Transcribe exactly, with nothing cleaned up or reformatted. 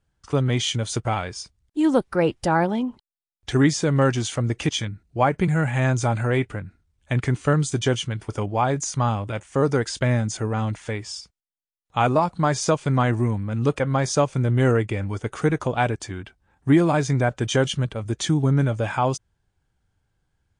Exclamation of surprise. You look great, darling. Teresa emerges from the kitchen, wiping her hands on her apron, and confirms the judgment with a wide smile that further expands her round face. I lock myself in my room and look at myself in the mirror again with a critical attitude, realizing that the judgment of the two women of the house